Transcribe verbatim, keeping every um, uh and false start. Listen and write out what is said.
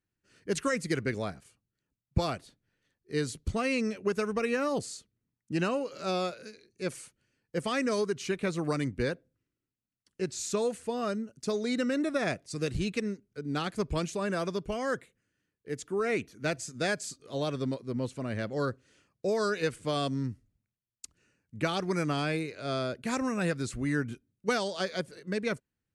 It's great to get a big laugh, but is playing with everybody else. You know, uh, if if I know that Chick has a running bit, it's so fun to lead him into that so that he can knock the punchline out of the park. It's great. That's that's a lot of the mo- the most fun I have. Or or if um, Godwin and I uh, Godwin and I have this weird. Well, I, I maybe I've